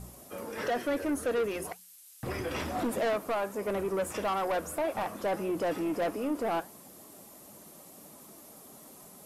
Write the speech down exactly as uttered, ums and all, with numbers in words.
Definitely consider these. These Aeroflogs are going to be listed on our website at w w w dot